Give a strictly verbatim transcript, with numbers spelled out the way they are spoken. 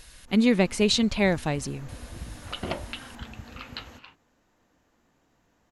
And your vexation terrifies you.